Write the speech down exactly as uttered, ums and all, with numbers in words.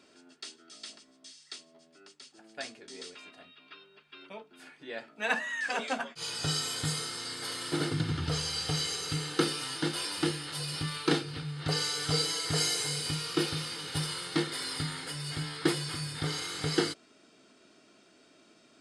I think it'd be a waste of time. Oh. Yeah.